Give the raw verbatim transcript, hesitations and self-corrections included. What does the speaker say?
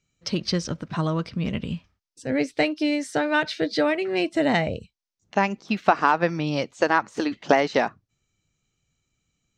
teachers of the Palawa community. So Ruth, thank you so much for joining me today. Thank you for having me. It's an absolute pleasure.